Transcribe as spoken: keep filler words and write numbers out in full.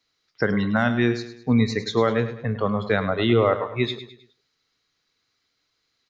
Terminales unisexuales en tonos de amarillo a rojizos.